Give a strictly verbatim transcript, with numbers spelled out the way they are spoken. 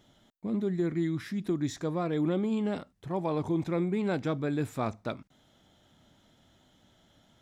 Quando gli è riuscito di scavare una mina, trova la contrammina già bella e fatta.